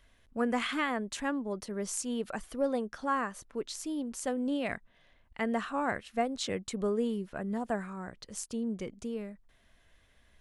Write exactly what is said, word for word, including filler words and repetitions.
when the hand trembled to receive a thrilling clasp which seemed so near, and the heart ventured to believe another heart esteemed it dear.